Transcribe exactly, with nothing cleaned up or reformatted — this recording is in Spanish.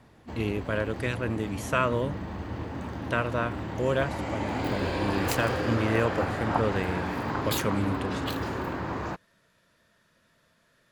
Eh, para lo que es renderizado, tarda horas para, para renderizar un video, por ejemplo, de ocho minutos.